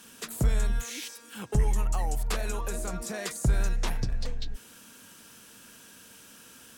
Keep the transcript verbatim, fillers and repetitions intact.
Finn, pst, Ohren auf, Dello ist am Texten.